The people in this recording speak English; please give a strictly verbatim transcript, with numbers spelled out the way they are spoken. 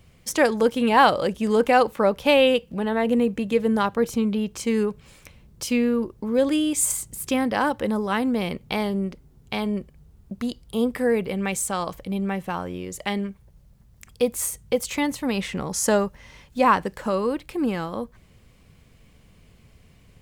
Start looking out. Like you look out for, okay, when am I going to be given the opportunity to to really s- stand up in alignment and and be anchored in myself and in my values. And it's it's transformational. So yeah, the code, Camille,